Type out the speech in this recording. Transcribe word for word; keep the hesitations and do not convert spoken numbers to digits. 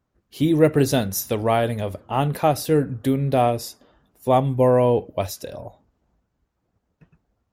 He represents the riding of Ancaster Dundas Flamborough Westdale.